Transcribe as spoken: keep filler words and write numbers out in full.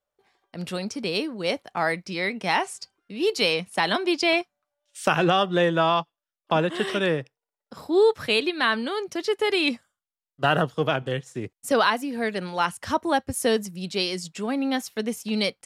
I'm joined today with our dear guest, ویجی. سلام ویجی. سلام لیلا. حالت چطوره؟ خوب، خیلی ممنون. تو چطوری؟ منم خوبم، مرسی. So as you heard in the last couple episodes, Vijay is joining us for this unit